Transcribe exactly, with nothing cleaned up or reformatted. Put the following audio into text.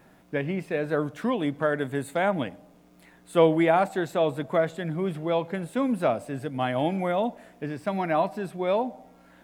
that he says are truly part of his family. So we asked ourselves the question, whose will consumes us? Is it my own will? Is it someone else's will?